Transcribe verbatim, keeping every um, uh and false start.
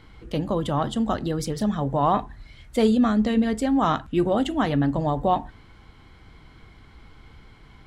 警告咗中國要小心後果。謝爾曼對美國之音話：如果中華人民共和國